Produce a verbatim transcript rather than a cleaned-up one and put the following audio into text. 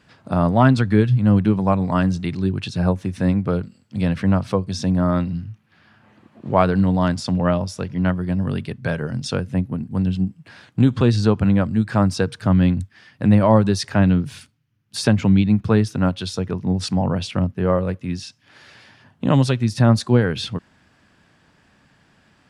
Uh, lines are good. You know, we do have a lot of lines in Italy, which is a healthy thing. But again, if you're not focusing on why there are no lines somewhere else, like you're never going to really get better. And so I think when, when there's new places opening up, new concepts coming, and they are this kind of central meeting place, they're not just like a little small restaurant. They are like these, you know, almost like these town squares.